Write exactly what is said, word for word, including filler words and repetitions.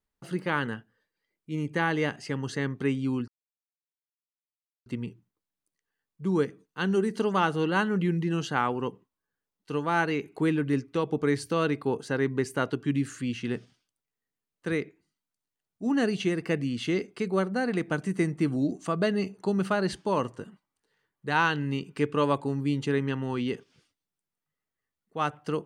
africana. In Italia siamo sempre gli ultimi. due. Hanno ritrovato l'ano di un dinosauro. Trovare quello del topo preistorico sarebbe stato più difficile. tre. Una ricerca dice che guardare le partite in tivù fa bene come fare sport. Da anni che provo a convincere mia moglie. quattro.